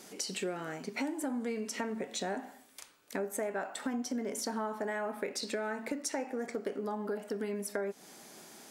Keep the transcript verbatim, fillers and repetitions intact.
to dry. Depends on room temperature. I would say about twenty minutes to half an hour for it to dry. Could take a little bit longer if the room's very